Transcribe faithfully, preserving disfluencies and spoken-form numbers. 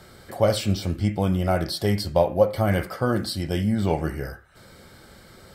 Questions from people in the United States about what kind of currency they use over here.